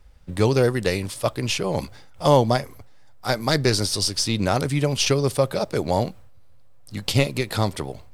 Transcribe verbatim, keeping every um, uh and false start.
Go there every day and fucking show them. Oh, my I, my business will succeed. Not if you don't show the fuck up. It won't. You can't get comfortable.